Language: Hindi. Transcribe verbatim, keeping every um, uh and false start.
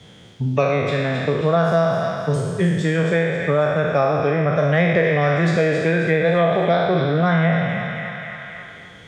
बगीचे में। तो थोड़ा सा उस इन चीज़ों पे थोड़ा सा काबू करिए, मतलब नई टेक्नोलॉजीज़ का यूज़ करिए। अगर आपको कार को धुलना है